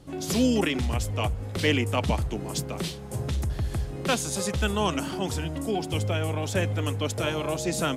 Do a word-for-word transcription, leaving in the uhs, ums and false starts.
suurimmasta pelitapahtumasta. Tässä se sitten on. Onko se nyt kuusitoista euroa, seitsemäntoista euroa sisään